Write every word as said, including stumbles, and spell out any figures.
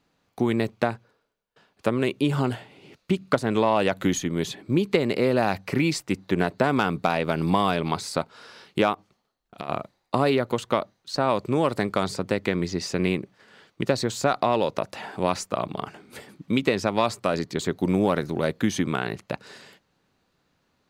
kuin että tämmöinen ihan pikkasen laaja kysymys, miten elää kristittynä tämän päivän maailmassa. Ja ää, Aija, koska sä oot nuorten kanssa tekemisissä, niin mitäs jos sä aloitat vastaamaan? Miten sä vastaisit, jos joku nuori tulee kysymään, että